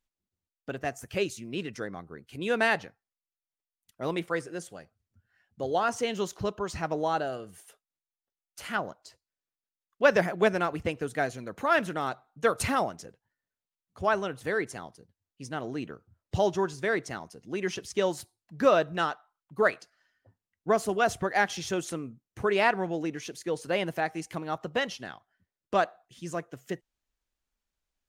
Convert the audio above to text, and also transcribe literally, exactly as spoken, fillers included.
But if that's the case, you need a Draymond Green. Can you imagine? Or let me phrase it this way. The Los Angeles Clippers have a lot of talent. Whether, whether or not we think those guys are in their primes or not, they're talented. Kawhi Leonard's very talented. He's not a leader. Paul George is very talented. Leadership skills, good, not great. Russell Westbrook actually shows some pretty admirable leadership skills today in the fact that he's coming off the bench now. But he's like the fifth